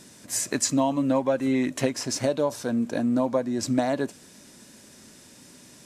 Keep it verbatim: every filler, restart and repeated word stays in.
It's, it's normal, nobody takes his head off and, and nobody is mad at